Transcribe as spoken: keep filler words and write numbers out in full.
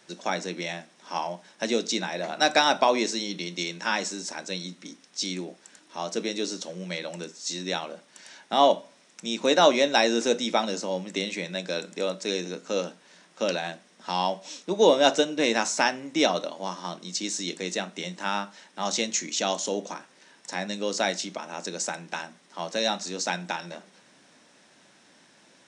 十块这边，好，它就进来了。那刚才包月是一零零，它还是产生一笔记录。好，这边就是宠物美容的资料了。然后你回到原来的这个地方的时候，我们点选那个有这个客客人。好，如果我们要针对它删掉的话，哈，你其实也可以这样点它，然后先取消收款，才能够再去把它这个删单。好，这样子就删单了。